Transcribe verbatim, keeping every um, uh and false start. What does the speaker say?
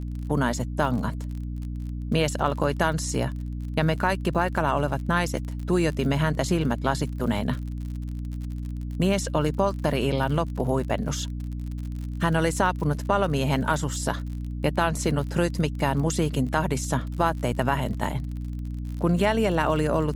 punaiset tangat. Mies alkoi tanssia, ja me kaikki paikalla olevat naiset tuijotimme häntä silmät lasittuneina. Mies oli polttari-illan loppuhuipennus. Hän oli saapunut palomiehen asussa ja tanssinut rytmikkään musiikin tahdissa vaatteita vähentäen. Kun jäljellä oli ollut